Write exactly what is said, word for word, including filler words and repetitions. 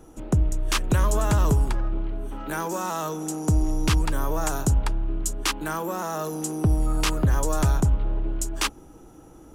Now wow, now wow, now wow, now wow, now wow.